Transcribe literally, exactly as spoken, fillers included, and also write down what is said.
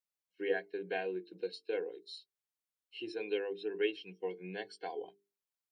reacted badly to the steroids. He's under observation for the next hour.